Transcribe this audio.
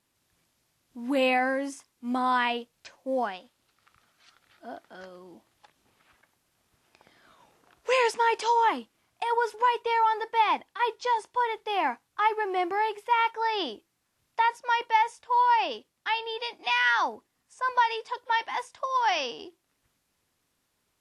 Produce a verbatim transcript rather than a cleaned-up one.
Where's my toy? Uh-oh. Where's my toy? It was right there on the bed. I just put it there. I remember exactly. That's my best toy. I need it now. Somebody took my best toy.